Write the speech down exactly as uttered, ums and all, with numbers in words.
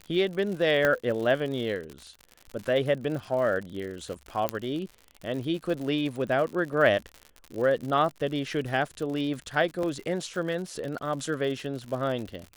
He had been there eleven years, but they had been hard years of poverty, and he could leave without regret, were it not that he should have to leave Tycho's instruments and observations behind him.